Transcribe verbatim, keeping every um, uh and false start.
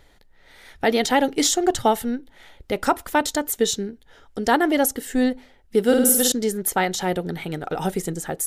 Weil die Entscheidung ist schon getroffen, der Kopf quatscht dazwischen und dann haben wir das Gefühl, wir würden zwischen diesen zwei Entscheidungen hängen. Häufig sind es halt